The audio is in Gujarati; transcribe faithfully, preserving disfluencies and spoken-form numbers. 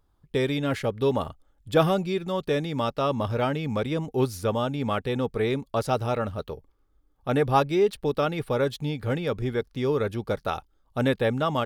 ટેરીના શબ્દોમાં, જહાંગીરનો તેની માતા મહારાણી મરિયમ ઉઝ ઝમાની માટેનો પ્રેમ અસાધારણ હતો અને ભાગ્યે જ પોતાની ફરજની ઘણી અભિવ્યક્તિઓ રજૂ કરતા અને તેમના માટે